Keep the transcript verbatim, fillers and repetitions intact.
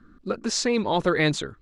Let the same author answer.